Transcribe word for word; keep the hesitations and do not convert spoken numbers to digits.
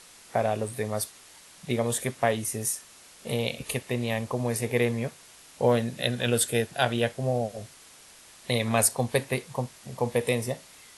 para los demás, digamos que países eh, que tenían como ese gremio o en, en, en los que había como eh, más compete- com- competencia.